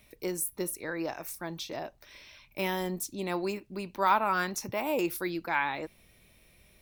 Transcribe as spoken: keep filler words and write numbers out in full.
is this area of friendship. And, you know, we, we brought on today for you guys